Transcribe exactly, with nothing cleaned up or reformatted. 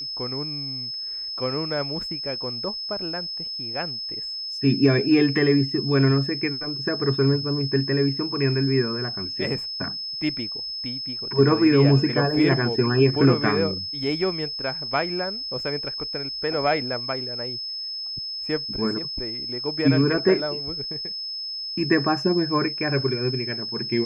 con un, con una música con dos parlantes gigantes. Sí, y, a ver, y el televisión, bueno, no sé qué tanto sea, pero usualmente también está el televisión poniendo el video de la canción. Es O sea, típico, típico, te lo puros videos diría, te lo musicales y la firmo. canción ahí Puro video. explotando. Y ellos mientras bailan, o sea, mientras cortan el pelo, bailan, bailan ahí. Siempre, Bueno, siempre. Y le copian y al que está al lado. dúrate, y te pasa mejor que a República Dominicana, porque